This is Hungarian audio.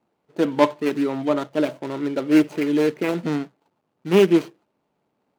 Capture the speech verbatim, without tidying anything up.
több baktérium van a telefonon, mint a vé cé ülőként, hmm. mégis